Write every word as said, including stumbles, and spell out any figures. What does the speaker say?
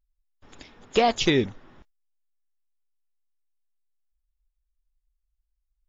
Catch him!